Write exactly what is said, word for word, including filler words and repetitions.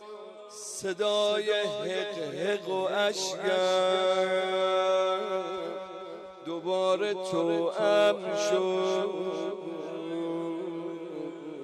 صدای حق و اشکم دوباره تو ام شد.